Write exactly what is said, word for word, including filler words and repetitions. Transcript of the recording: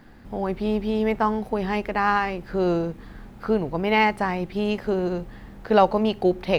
โอ้ยพี่พี่ไม่ต้องคุยให้ก็ได้คือคือหนูก็ไม่แน่ใจพี่คือคือเราก็มีกรุ๊ปเท